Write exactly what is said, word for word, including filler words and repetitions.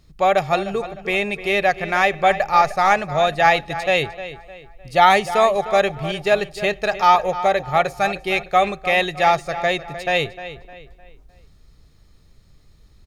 पर हल्लुक पेनके रखनाइ बड्ड आसान भऽ जाइत छै, जाहिसँ ओकर भीजल क्षेत्र आ ओकर घर्षणके कम कयल जा सकैत छै।